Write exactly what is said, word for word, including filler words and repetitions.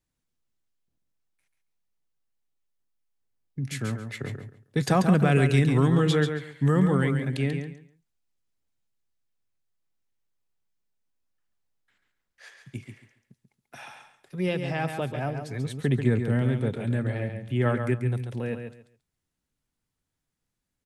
True, true. They're talking about it again. Rumors are rumoring again. We had Half-Life Alyx. It was pretty good apparently, but I never had V R good enough to play it.